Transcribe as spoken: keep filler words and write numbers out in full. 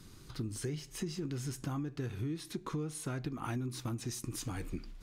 achtundsechzig und das ist damit der höchste Kurs seit dem einundzwanzigsten zweiten